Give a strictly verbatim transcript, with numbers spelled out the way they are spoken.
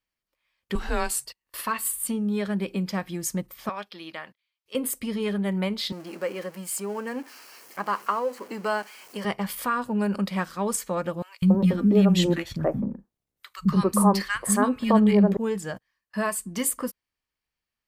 Du hörst faszinierende Interviews mit Thought-Leadern, inspirierenden Menschen, die über ihre Visionen, aber auch über ihre Erfahrungen und Herausforderungen in ihrem Leben sprechen. Du bekommst transformierende Impulse, hörst Diskussionen